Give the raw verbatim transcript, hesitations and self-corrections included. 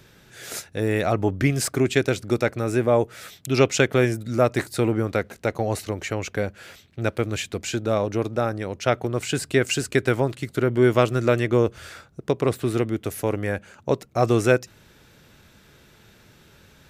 albo Bean w skrócie też go tak nazywał. Dużo przekleństw dla tych, co lubią tak, taką ostrą książkę. Na pewno się to przyda. O Jordanie, o Chucku, no wszystkie, wszystkie te wątki, które były ważne dla niego, po prostu zrobił to w formie od A do Z.